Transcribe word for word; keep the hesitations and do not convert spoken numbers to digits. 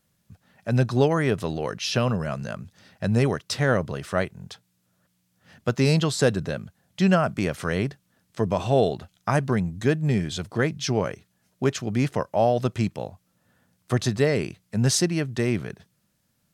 And the glory of the Lord shone around them, and they were terribly frightened. But the angel said to them, "Do not be afraid, for behold, I bring good news of great joy, which will be for all the people. For today, in the city of David,